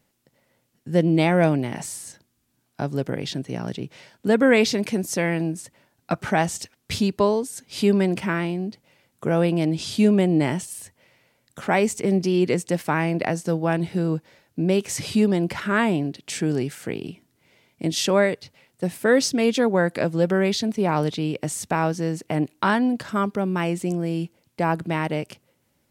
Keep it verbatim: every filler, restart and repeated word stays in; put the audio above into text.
the narrowness of liberation theology. Liberation concerns oppressed peoples, humankind, growing in humanness. Christ indeed is defined as the one who makes humankind truly free. In short, the first major work of liberation theology espouses an uncompromisingly dogmatic